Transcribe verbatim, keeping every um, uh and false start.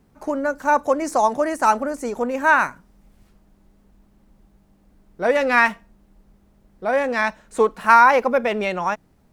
คุณนะครับคนที่สองคนที่สามคนที่สี่คนที่ห้าแล้วยังไงแล้วยังไงสุดท้ายก็ไปเป็นเมียน้อย